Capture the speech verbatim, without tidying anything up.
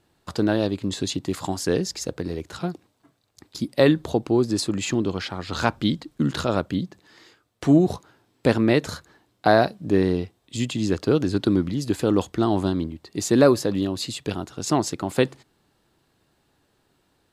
partenariat avec une société française qui s'appelle Electra, qui, elle, propose des solutions de recharge rapides, ultra rapides, pour permettre à des utilisateurs, des automobilistes, de faire leur plein en vingt minutes. Et c'est là où ça devient aussi super intéressant, c'est qu'en fait,